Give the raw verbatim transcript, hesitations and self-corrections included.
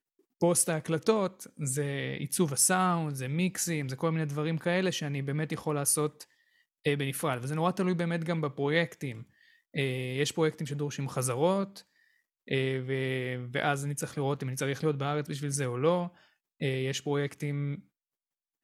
פוסט ההקלטות, זה עיצוב הסאונד, זה מיקסים, זה כל מיני דברים כאלה שאני באמת יכול לעשות אה, בנפרד, וזה נורא תלוי באמת גם בפרויקטים. אה, יש פרויקטים שדורשים חזרות, אה, ו- ואז אני צריך לראות אם אני צריך להיות בארץ בשביל זה או לא. אה, יש פרויקטים